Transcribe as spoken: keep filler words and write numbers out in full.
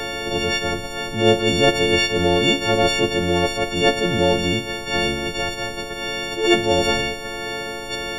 موقعیت اجتماعی توسط موفقیت مالی